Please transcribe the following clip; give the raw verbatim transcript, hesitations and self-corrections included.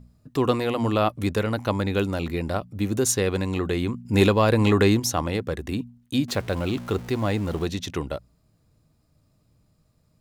രാജ്യത്തുടനീളമുള്ള വിതരണ കമ്പനികൾ നൽകേണ്ട വിവിധ സേവനങ്ങളുടെയും നിലവാരങ്ങളുടെയും സമയപരിധി ഈ ചട്ടങ്ങളിൽ കൃത്യമായി നിർവചിച്ചിട്ടുണ്ട്.